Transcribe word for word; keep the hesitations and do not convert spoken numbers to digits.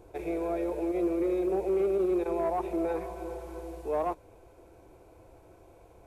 ويؤمن للمؤمنين ورحمة ورحمة